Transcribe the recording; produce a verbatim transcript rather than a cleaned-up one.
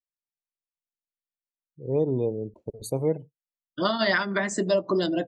ايه اللي انت مسافر؟ اه يا عم، بحس البلد كلها مراكب